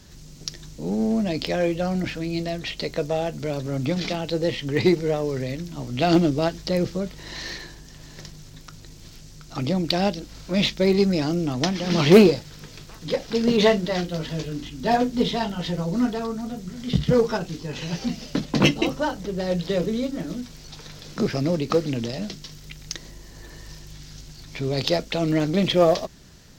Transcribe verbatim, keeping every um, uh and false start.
Oh, and I carried on swinging out stick about, brother. I jumped out of this grave I was in. I was down about two foot. I jumped out, went spailing me on, and I went down, I was here. Get the wee head down, I said, and down this hand, I said, I want to down on a bloody stroke at it, I said. I clapped to that devil, you know. Of course, I know they couldn't have done. So I kept on wrangling, so I,